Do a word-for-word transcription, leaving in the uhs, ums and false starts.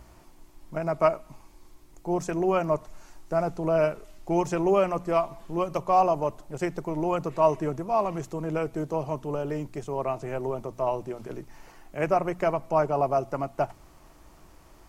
Mennäänpä kurssin luennot. Tänne tulee kurssin luennot ja luentokalvot, ja sitten kun luentotaltiointi valmistuu, niin löytyy tuohon tulee linkki suoraan siihen luentotaltiointiin. Eli ei tarvitse käydä paikalla välttämättä.